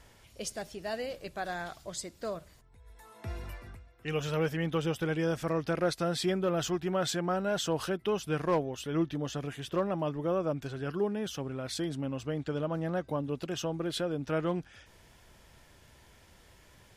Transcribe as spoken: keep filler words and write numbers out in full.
esta cidade e para o sector. Y los establecimientos de hostelería de Ferrolterra están siendo en las últimas semanas objetos de robos. El último se registró en la madrugada de antes de ayer lunes, sobre las seis menos veinte de la mañana, cuando tres hombres se adentraron